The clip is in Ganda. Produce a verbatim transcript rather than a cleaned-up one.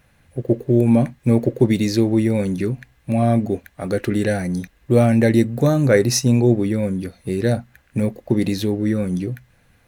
okukuuma n'okukubiriza obuyonjo mu ago agatuliraanye. Rwanda ly'eggwanga erisinga obuyonjo era n'okukubiriza obuyonjo